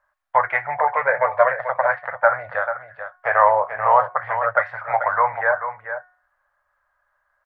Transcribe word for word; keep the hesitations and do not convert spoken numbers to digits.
porque es un poco de, bueno, también fue para despertar ya, pero no es, por ejemplo, en países como Colombia,